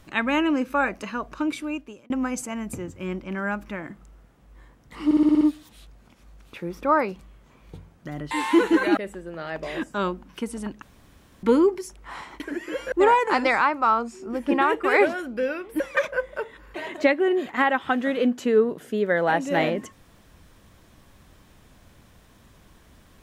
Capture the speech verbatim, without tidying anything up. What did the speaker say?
I randomly fart to help punctuate the end of my sentences and interrupt her. True story. That is true. Kisses in the eyeballs. Oh, kisses in... Boobs? What are those? And their eyeballs looking awkward. Those boobs? Jacqueline had one hundred two fever last night.